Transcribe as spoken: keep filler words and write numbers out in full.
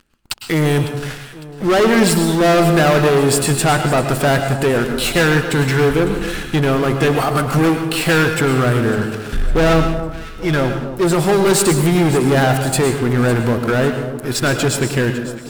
And writers love nowadays to talk about the fact that they are character-driven. You know, like they want a great character writer. Well, you know, there's a holistic view that you have to take when you write a book, right? It's not just the characters.